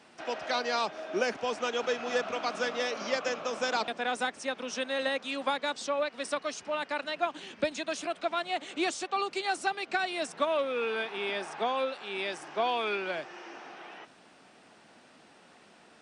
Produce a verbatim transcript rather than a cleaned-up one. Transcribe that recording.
Spotkania Lech Poznań obejmuje prowadzenie jeden do zera. A teraz akcja drużyny Legii. Uwaga, Wszołek, wysokość pola karnego. Będzie dośrodkowanie. Jeszcze to Lukinias zamyka i jest gol. I jest gol, i jest gol.